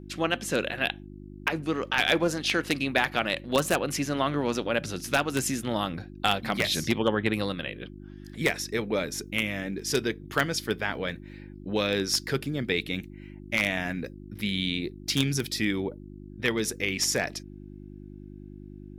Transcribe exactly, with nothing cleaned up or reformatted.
one episode, and I, I, literally, I wasn't sure thinking back on it. Was that one season long or was it one episode? So that was a season long uh, competition. Yes. People were getting eliminated. Yes, it was. And so the premise for that one was cooking and baking, and the teams of two, there was a set